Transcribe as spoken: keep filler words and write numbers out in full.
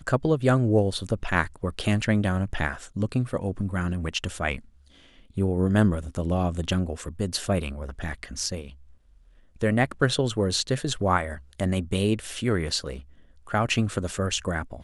A couple of young wolves of the pack were cantering down a path, looking for open ground in which to fight. You will remember that the law of the jungle forbids fighting where the pack can see. Their neck bristles were as stiff as wire, and they bayed furiously, crouching for the first grapple.